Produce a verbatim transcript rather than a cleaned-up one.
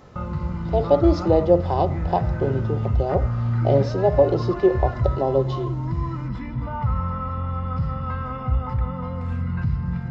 Tampines Leisure Park, Park twenty-two Hotel, and Singapore Institute of Technology.